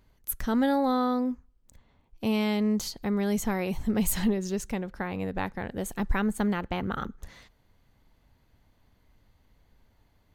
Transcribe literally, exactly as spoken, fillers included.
It's coming along. And I'm really sorry that my son is just kind of crying in the background of this. I promise I'm not a bad mom.